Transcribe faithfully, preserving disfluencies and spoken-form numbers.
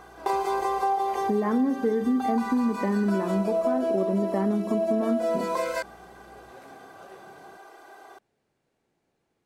Lange Silben enden mit einem Langvokal oder mit einem Konsonanten.